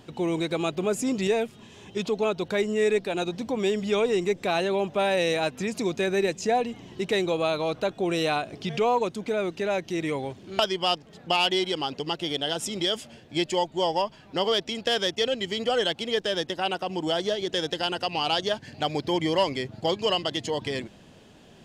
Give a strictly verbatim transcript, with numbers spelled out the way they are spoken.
kurungika matuma C D F itukona tukainyereka na tutikumimbia oye ingekaya gompa eh, at least gutetheria ciari ikaingo bagota kuria kidogo tukira kira kiriogo athi bariria mantu makigenaga C D F gichokwogo no gwe tintethetie no individual lakini gitethetie kana kamuruaja gitethetie kana kamwaraja na muturi uronge kwa ngoramba gichokerwe